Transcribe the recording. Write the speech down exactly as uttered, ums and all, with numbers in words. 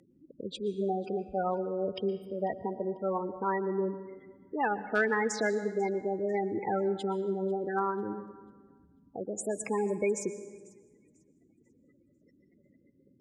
she was American Apparel. We were working for that company for a long time, and then, yeah, her and I started the band together, and Ellie joined me later on, and I guess that's kind of the basic